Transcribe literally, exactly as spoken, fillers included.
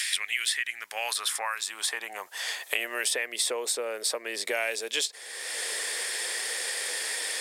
when he was hitting the balls as far as he was hitting them. And you remember Sammy Sosa and some of these guys. I just...